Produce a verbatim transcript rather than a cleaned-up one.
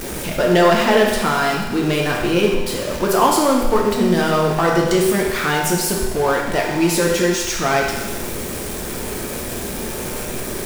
Okay, but know ahead of time we may not be able to. What's also important to know are the different kinds of support that researchers try to